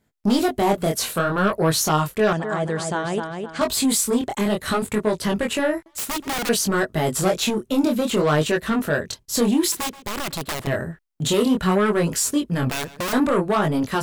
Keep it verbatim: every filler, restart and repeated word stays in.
Need a bed that's firmer or softer on either side? Helps you sleep at a comfortable temperature? Sleep Number smart beds let you individualize your comfort, so you sleep better together. J D Power ranks Sleep Number number one in customer